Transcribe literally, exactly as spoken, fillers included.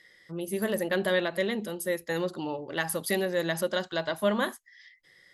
A mis hijos les encanta ver la tele, entonces tenemos como las opciones de las otras plataformas